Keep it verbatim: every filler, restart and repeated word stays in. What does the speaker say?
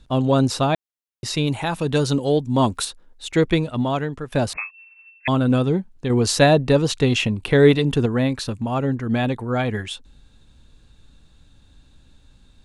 On one side, seen half a dozen old monks stripping a modern professor. On another, there was sad devastation carried into the ranks of modern dramatic writers.